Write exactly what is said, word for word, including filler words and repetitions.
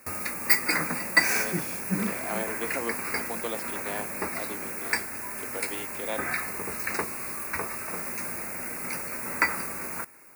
Eh, a ver, déjame apunto las que ya adiviné, que perdí, que eran